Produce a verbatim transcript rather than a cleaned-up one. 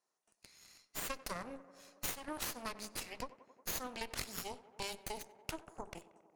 Cet homme, selon son habitude, semblait prié et était tout courbé.